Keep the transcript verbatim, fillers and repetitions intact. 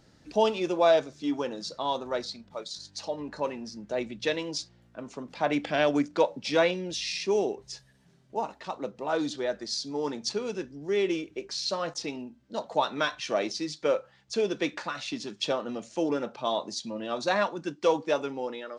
Point you the way of a few winners are the Racing Post's Tom Collins and David Jennings. And from Paddy Power, we've got James Short. What a couple of blows we had this morning. Two of the really exciting, not quite match races, but two of the big clashes of Cheltenham have fallen apart this morning. I was out with the dog the other morning and I